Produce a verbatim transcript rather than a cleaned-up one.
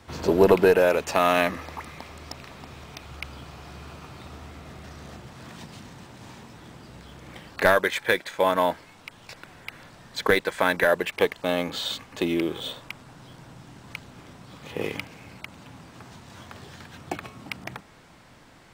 Just a little bit at a time. Garbage picked funnel. It's great to find garbage picked things to use. Okay.